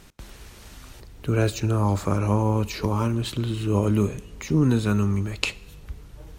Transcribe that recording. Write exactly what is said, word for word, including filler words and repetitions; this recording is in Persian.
دور از جون آقا فرهاد، شوهر مثل زالوئه، جون زن و میمک.